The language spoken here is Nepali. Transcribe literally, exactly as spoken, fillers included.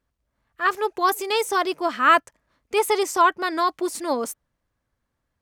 आफ्नो पसिनैसरिको हात त्यसरी सर्टमा नपुछ्नुहोस्।